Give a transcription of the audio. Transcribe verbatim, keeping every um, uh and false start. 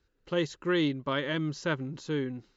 Place green by M seven soon.